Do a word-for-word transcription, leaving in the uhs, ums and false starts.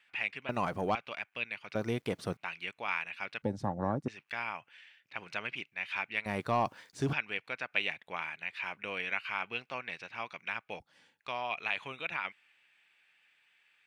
แพงขึ้นมาหน่อยเพราะว่าตัว Apple เนี่ยเขาจะเรียกเก็บส่วนต่างเยอะกว่านะครับจะเป็นสองร้อยเจ็ดสิบเก้าถ้าผมจำไม่ผิดนะครับยังไงก็ซื้อผ่านเว็บก็จะประหยัดกว่านะครับโดยราคาเบื้องต้นเนี่ยจะเท่ากับหน้าปกก็หลายคนก็ถาม